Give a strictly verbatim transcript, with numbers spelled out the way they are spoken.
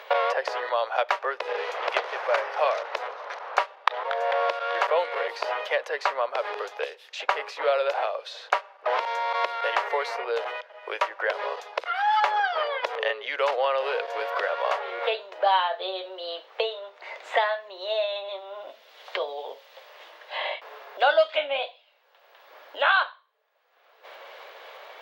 texting your mom happy birthday, you get hit by a car. Your phone breaks, you can't text your mom happy birthday, she kicks you out of the house, and you're forced to live with your grandma. And you don't want to live with grandma. Mi pensamiento. No lo que me... ¡No!